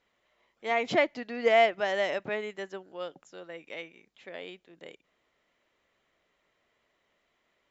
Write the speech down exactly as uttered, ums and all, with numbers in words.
Yeah, I tried to do that, but like apparently it doesn't work. So like I try to like